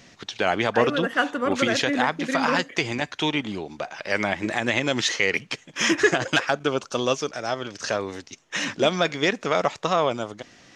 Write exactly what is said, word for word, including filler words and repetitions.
كنت بتلعبيها ايوه برضو دخلت برضه وفي لعبت نشات هناك قعدي، دريم فقعدت بارك. هناك طول اليوم بقى. انا هنا انا هنا مش خارج لحد ما تخلصوا الالعاب اللي بتخوف دي. لما كبرت بقى رحتها وانا في